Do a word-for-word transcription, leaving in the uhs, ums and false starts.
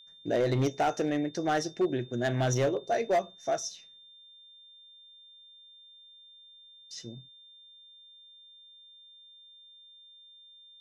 Daí é limitar também muito mais o público, né? Mas ia lotar igual, fácil. Sim.